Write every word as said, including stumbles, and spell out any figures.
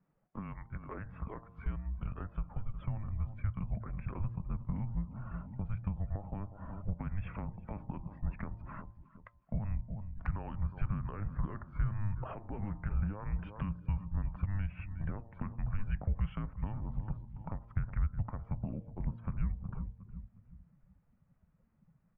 ähm, in Einzelaktien, in Einzelpositionen investiert, also eigentlich alles an der Börse, was ich da so mache, wobei nicht fast, fast alles, nicht ganz. Und, und genau, investiere in Einzelaktien, habe aber gelernt, dass das ein ziemlich, ja, ein Risikogeschäft, ne? Also das, du kannst Geld gewinnen, du kannst aber auch alles verlieren.